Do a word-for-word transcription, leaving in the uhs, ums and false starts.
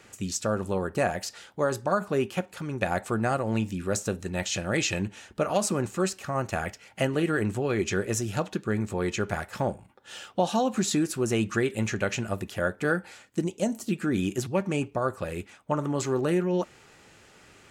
the start of Lower Decks, whereas Barclay kept coming back for not only the rest of the Next Generation, but also in First Contact and later in Voyager as he helped to bring Voyager back home. While Hollow Pursuits was a great introduction of the character, the Nth Degree is what made Barclay one of the most relatable